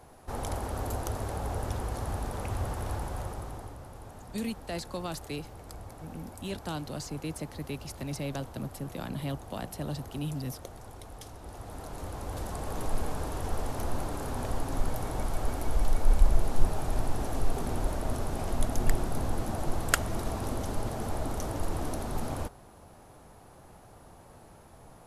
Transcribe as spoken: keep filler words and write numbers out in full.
Yrittäisi kovasti irtaantua siitä itsekritiikistä, niin se ei välttämättä silti ole aina helppoa, että sellaisetkin ihmiset